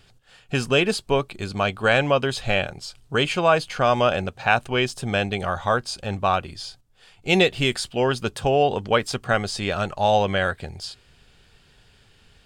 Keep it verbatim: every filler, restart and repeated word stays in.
His latest book is My Grandmother's Hands, Racialized Trauma and the Pathways to Mending Our Hearts and Bodies. In it, he explores the toll of white supremacy on all Americans.